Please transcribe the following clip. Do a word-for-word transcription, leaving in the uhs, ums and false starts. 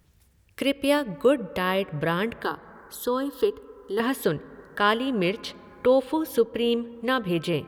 कृपया Good Diet brand का Soyfit लहसुन, काली मिर्च, टोफू सुप्रीम न भेजें।